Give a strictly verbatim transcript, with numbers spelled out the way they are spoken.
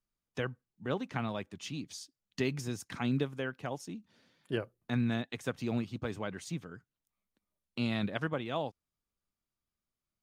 they're really kind of like the Chiefs. Diggs is kind of their Kelsey. Yeah. And then, except he only, he plays wide receiver. And everybody else